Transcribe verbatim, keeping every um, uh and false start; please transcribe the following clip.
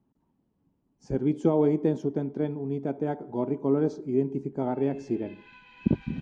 Zerbitzu hau egiten zuten tren unitateak gorri kolorez identifikagarriak ziren.